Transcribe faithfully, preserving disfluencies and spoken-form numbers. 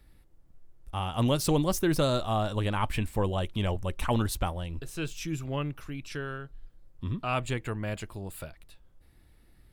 Uh, unless so, unless there's a uh, like an option for like you know like counter spelling. It says choose one creature, mm-hmm. object, or magical effect.